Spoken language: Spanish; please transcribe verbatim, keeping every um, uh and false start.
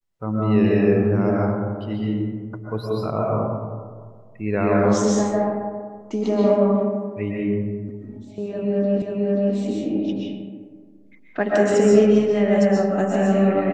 También ya aquí acostado, tirado, acostada, tirado, ahí. sí, sí, sí. Aparte estoy viendo las papas ahora.